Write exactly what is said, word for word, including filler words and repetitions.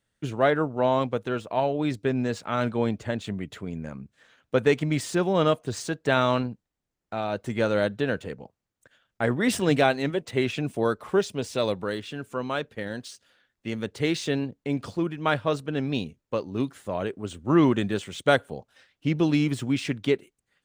who's right or wrong, but there's always been this ongoing tension between them. But they can be civil enough to sit down uh, together at dinner table. I recently got an invitation for a Christmas celebration from my parents. The invitation included my husband and me, but Luke thought it was rude and disrespectful. He believes we should get